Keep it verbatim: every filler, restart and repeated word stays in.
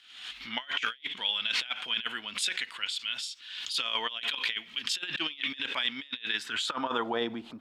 March or April, and at that point everyone's sick of Christmas. So we're like, okay, instead of doing it minute by minute, is there some other way we can